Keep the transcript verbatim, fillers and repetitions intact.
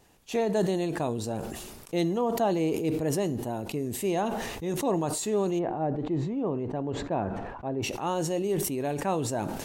ċeda din il-kawża. In-nota li ppreżenta kien fiha informazzjoni għad deċiżjoni ta' Muscat għaliex għażel jirtira l-kawża.